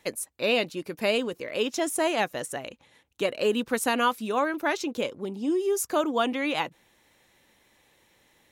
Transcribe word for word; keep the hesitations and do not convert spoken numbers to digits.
And you can pay with your H S A F S A. Get eighty percent off your impression kit when you use code WONDERY at